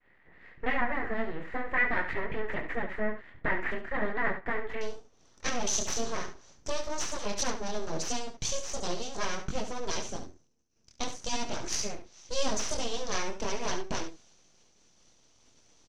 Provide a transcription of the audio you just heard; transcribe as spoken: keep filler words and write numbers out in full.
没有任何已分发的产品检测出短期克罗纳杆菌。二月十七号，该公司还召回了某些批次的婴儿配方奶粉。F D A 表示，已有四个婴儿感染本